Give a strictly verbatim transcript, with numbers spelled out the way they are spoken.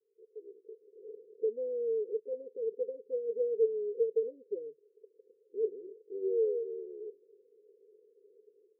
Excelente. ¿Cómo, cómo se, qué tal se ha llevado la ponencia? Bien, y el...